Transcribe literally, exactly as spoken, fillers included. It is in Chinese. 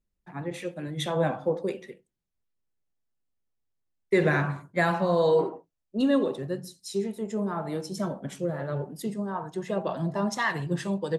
然后就是可能就稍微往后退一退，对吧？然后，因为我觉得其实最重要的，尤其像我们出来了，我们最重要的就是要保证当下的一个生活的